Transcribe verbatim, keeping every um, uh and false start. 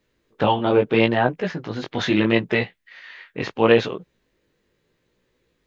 usaba una V P N antes, entonces posiblemente es por eso.